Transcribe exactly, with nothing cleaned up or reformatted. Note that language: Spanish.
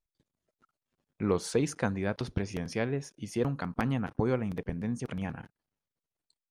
Los seis candidatos presidenciales hicieron campaña en apoyo a la independencia ucraniana.